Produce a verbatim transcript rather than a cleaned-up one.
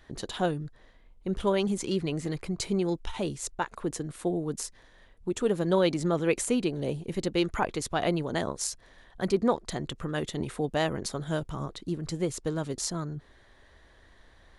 at home, employing his evenings in a continual pace backwards and forwards, which would have annoyed his mother exceedingly if it had been practised by anyone else, and did not tend to promote any forbearance on her part, even to this beloved son.